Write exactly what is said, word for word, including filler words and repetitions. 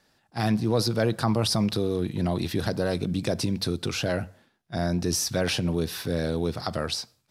And it was very cumbersome to, you know, if you had like a bigger team to to share and this version with uh, with others.